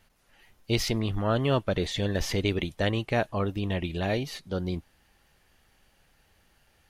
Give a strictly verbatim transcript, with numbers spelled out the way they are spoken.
Ese mismo año apareció en la serie británica "Ordinary Lies", donde interpretó a Amy.